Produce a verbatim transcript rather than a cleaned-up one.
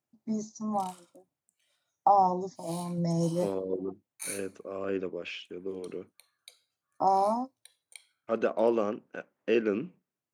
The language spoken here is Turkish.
Bir isim vardı. A'lı falan, M'li. A'lı. Evet, A ile başlıyor, doğru. A Hadi Alan, e Alan.